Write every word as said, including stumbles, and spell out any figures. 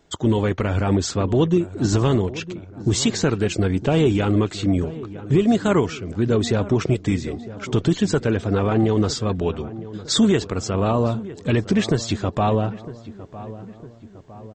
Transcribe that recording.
У новай праграмы «Свабоды» «Званочкі». Усіх сардэчна вітае Ян Максімюк. Вельмі харошым выдаўся апошні тыдзень, што тычыцца тэлефанаванняў на свабоду. Сувязь працавала, электрычнасці хапала.